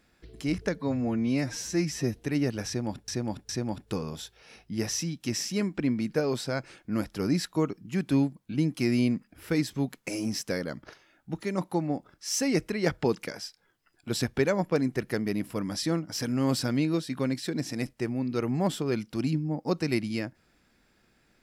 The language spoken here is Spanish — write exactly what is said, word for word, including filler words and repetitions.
Que esta comunidad seis estrellas la hacemos, hacemos, hacemos todos. Y así que siempre invitados a nuestro Discord, YouTube, LinkedIn, Facebook e Instagram. Búsquenos como seis estrellas podcast. Los esperamos para intercambiar información, hacer nuevos amigos y conexiones en este mundo hermoso del turismo, hotelería